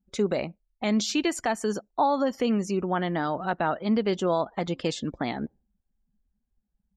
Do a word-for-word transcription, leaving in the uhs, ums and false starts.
Tube, and she discusses all the things you'd want to know about individual education plans.